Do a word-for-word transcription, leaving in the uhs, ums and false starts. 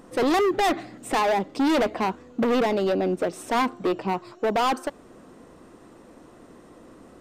वसल्लम पर साया किए रखा। बहीरा ने यह मंजर साफ देखा। वह बाप